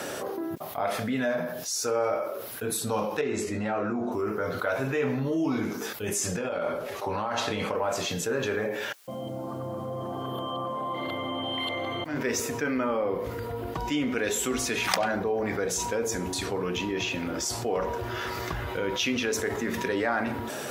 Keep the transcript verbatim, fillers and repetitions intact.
ar fi bine să îți notezi din ea lucruri, pentru că atât de mult îți dă cunoaștere, informație și înțelegere. Am investit în uh, timp, resurse și bani în două universități, în psihologie și în sport, uh, cinci respectiv trei ani.